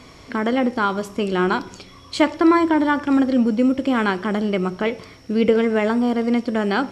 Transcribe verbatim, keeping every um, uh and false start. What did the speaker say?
കടലെടുത്ത അവസ്ഥയിലാണ്. ശക്തമായ കടലാക്രമണത്തിൽ ബുദ്ധിമുട്ടുകയാണ് കടലിന്റെ മക്കൾ. വീടുകൾ വെള്ളം കയറിയതിനെ തുടർന്ന്